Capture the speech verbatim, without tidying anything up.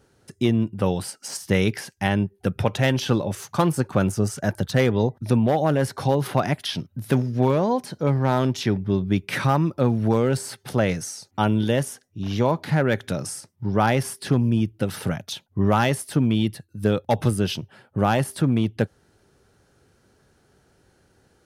in those stakes and the potential of consequences at the table, the more or less call for action. The world around you will become a worse place unless your characters rise to meet the threat, rise to meet the opposition, rise to meet the